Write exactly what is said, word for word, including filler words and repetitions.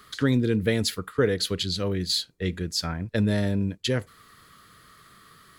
screened in advance for critics, which is always a good sign. And then Jeff